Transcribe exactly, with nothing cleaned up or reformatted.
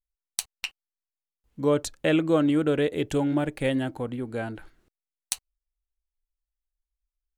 Got Elgon yudore e tong' mar Kenya kod Uganda.